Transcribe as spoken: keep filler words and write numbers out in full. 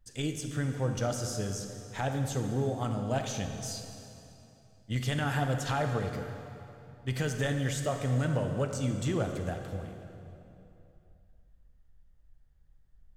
Eight Supreme Court justices having to rule on elections. You cannot have a tiebreaker, because then you're stuck in limbo. What do you do after that point?